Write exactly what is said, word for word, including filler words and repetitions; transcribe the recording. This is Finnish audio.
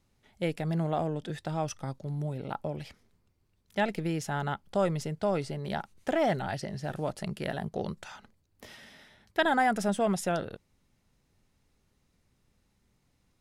Eikä minulla ollut yhtä hauskaa kuin muilla oli. Jälkiviisaana toimisin toisin ja treenaisin sen ruotsin kielen kuntoon. Tänään Ajantasan Suomessa